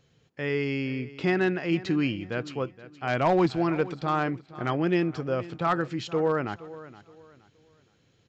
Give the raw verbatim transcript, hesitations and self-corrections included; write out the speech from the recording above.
a Canon A two E. That's what I had always wanted at the time, and I went into the photography store and I